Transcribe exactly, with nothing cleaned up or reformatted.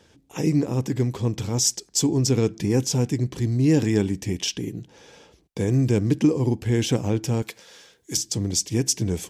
eigenartigem Kontrast zu unserer derzeitigen Primärrealität stehen. Denn der mitteleuropäische Alltag ist zumindest jetzt in der